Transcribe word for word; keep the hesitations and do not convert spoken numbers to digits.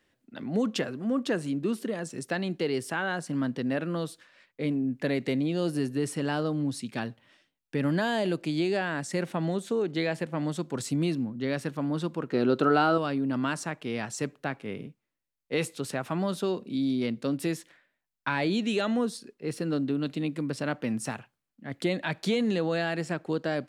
Muchas, muchas industrias están interesadas en mantenernos entretenidos desde ese lado musical. Pero nada de lo que llega a ser famoso, llega a ser famoso por sí mismo. Llega a ser famoso porque del otro lado hay una masa que acepta que esto sea famoso, y entonces ahí, digamos, es en donde uno tiene que empezar a pensar. ¿A quién, a quién le voy a dar esa cuota de